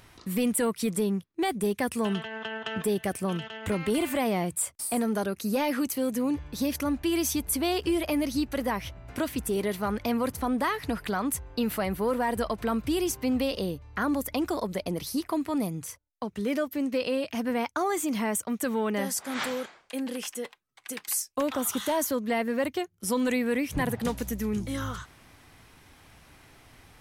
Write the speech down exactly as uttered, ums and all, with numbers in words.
Vind ook je ding met Decathlon. Decathlon. Probeer vrij uit. En omdat ook jij goed wil doen, geeft Lampiris je twee uur energie per dag. Profiteer ervan en word vandaag nog klant. Info en voorwaarden op lampiris punt be. Aanbod enkel op de energiecomponent. Op lidl punt be hebben wij alles in huis om te wonen. Thuiskantoor, inrichten, tips. Ook als je thuis wilt blijven werken, zonder uw rug naar de knoppen te doen. Ja.